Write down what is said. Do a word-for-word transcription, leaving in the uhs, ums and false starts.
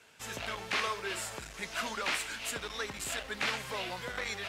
And kudos to the lady sipping Nuvo. I'm faded